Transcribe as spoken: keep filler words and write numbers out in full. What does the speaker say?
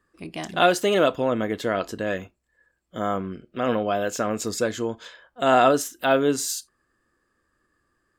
again. I was thinking about pulling my guitar out today. Um, I don't know why that sounds so sexual. Uh, I was, I was,